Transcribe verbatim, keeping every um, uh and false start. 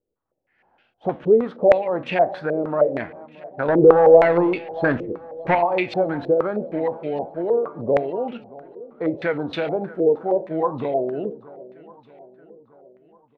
So please call or text them right now. Tell them Bill O'Reilly sent you. Call eight seven seven, four four four, GOLD, eight seven seven, four four four, GOLD.